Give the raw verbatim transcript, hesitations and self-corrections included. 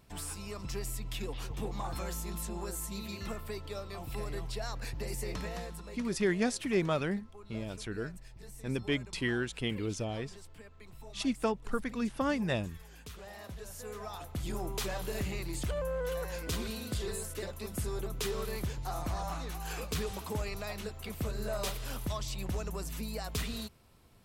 See I'm dressed to kill, put my verse into a C V, perfect youngin' for the job. They say bands. He was here yesterday, Mother, he answered her, and the big tears came to his eyes. She felt perfectly fine then. Grab the Ciroc, you grab the Henny. We just stepped into the building. Uh-huh. Bill McCoy and I looking for love. All she wanted was V I P.